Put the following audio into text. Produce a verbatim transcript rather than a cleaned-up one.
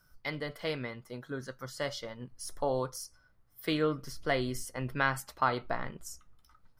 Entertainment includes a procession, sports, field displays and masked pipe bands.